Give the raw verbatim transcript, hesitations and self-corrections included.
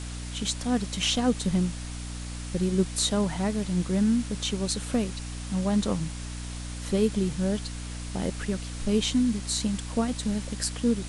She started to shout to him, but he looked so haggard and grim that she was afraid and went on, vaguely hurt by a preoccupation that seemed quite to have excluded